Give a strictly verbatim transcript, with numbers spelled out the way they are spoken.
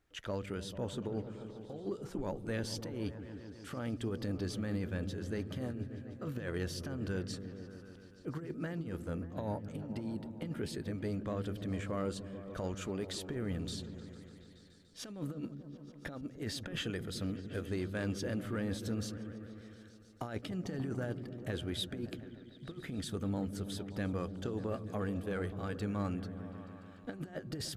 much culture as possible all throughout their stay, trying to attend as many events as they can of various standards. A great many of them are indeed interested in being part of Timisoara's cultural experience. Some of them come especially for some of the events, and for instance, I can tell you that, as we speak, bookings for the months of September, October are in very high demand, and that despite